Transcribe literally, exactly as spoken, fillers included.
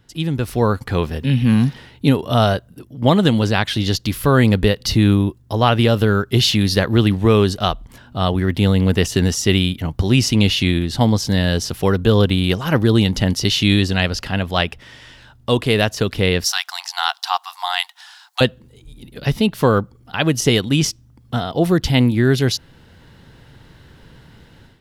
even before COVID. Mm-hmm. You know, uh, one of them was actually just deferring a bit to a lot of the other issues that really rose up. Uh, we were dealing with this in the city, you know, policing issues, homelessness, affordability, a lot of really intense issues. And I was kind of like, okay, that's okay if cycling's not top of mind. But I think for, I would say at least uh, over ten years or so,